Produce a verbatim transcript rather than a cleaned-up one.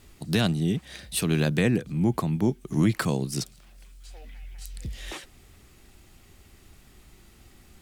dernier sur le label Mocambo Records.